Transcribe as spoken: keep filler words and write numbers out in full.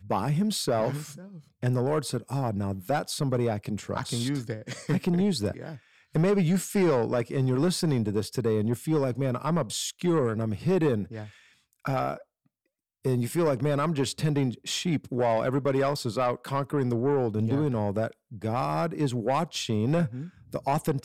by himself. By himself. And the Lord said, oh, now that's somebody I can trust. I can use that. I can use that. Yeah. And maybe you feel like, and you're listening to this today, and you feel like, man, I'm obscure and I'm hidden. Yeah. Uh, and you feel like, man, I'm just tending sheep while everybody else is out conquering the world and yeah. doing all that. God is watching mm-hmm. the authentic.